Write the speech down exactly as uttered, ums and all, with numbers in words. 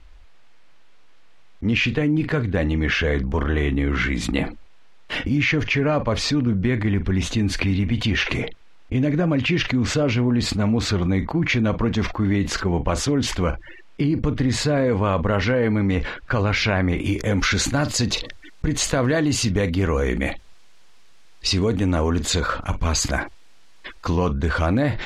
Нищета никогда не мешает бурлению жизни. Еще вчера повсюду бегали палестинские ребятишки. Иногда мальчишки усаживались на мусорной куче напротив кувейтского посольства и, потрясая воображаемыми калашами и эм шестнадцать, представляли себя героями. Сегодня на улицах опасно. Клод де Хане